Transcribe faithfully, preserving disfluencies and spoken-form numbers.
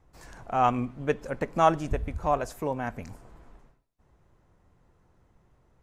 um, with a technology that we call as flow mapping.